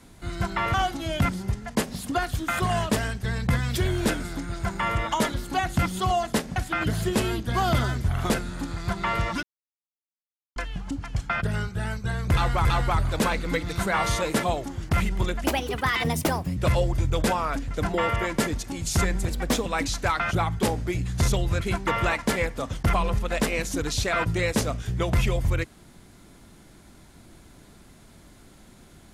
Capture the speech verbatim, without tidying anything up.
Onions, special sauce, cheese, on the special sauce, sesame seed bun. I rock, I rock the mic and make the crowd shake ho. People if you ready to ride and let's go. The older the wine, the more vintage each sentence. Mature like stock dropped on beat. Soul and heat, the Black Panther. Problem for the answer, the shadow dancer. No cure for the